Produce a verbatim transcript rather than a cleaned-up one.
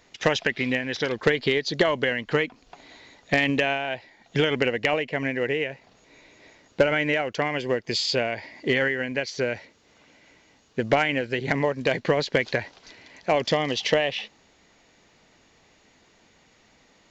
prospecting down this little creek here. It's a gold bearing creek, and uh, a little bit of a gully coming into it here. But I mean, the old timers worked this uh, area, and that's the the bane of the modern day prospector. Old timers trash.